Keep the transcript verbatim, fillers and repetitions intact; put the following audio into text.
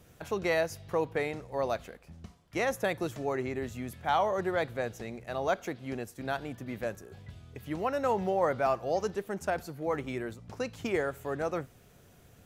Natural gas, propane, or electric. Gas tankless water heaters use power or direct venting, and electric units do not need to be vented. If you want to know more about all the different types of water heaters, click here for another